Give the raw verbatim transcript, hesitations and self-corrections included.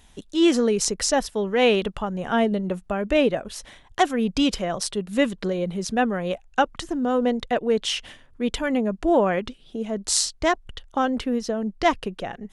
the easily successful raid upon the island of Barbados. Every detail stood vividly in his memory up to the moment at which, returning aboard, he had stepped onto his own deck again,